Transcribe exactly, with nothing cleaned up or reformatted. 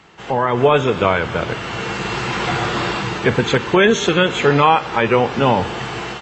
or I was a diabetic. If it's a coincidence or not, I don't know.